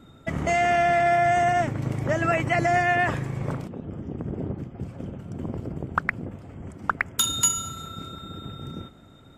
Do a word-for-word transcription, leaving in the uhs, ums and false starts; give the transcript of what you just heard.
चल भाई चल।